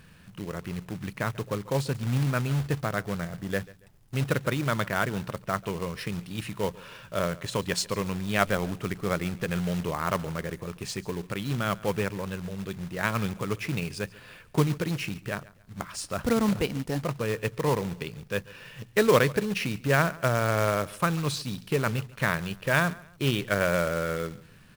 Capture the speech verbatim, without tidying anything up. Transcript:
Ora viene pubblicato qualcosa di minimamente paragonabile, mentre prima magari un trattato scientifico, eh, che so, di astronomia aveva avuto l'equivalente nel mondo arabo, magari qualche secolo prima, può averlo nel mondo indiano, in quello cinese. Con i Principia basta. Prorompente. Proprio è, è prorompente. E allora i Principia eh, fanno sì che la meccanica e... Eh,